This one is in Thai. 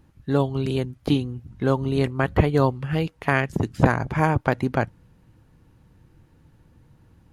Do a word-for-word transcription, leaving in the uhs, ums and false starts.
โรงเรียนจริง โรงเรียนมัธยมให้การศึกษาภาคปฏิบัติ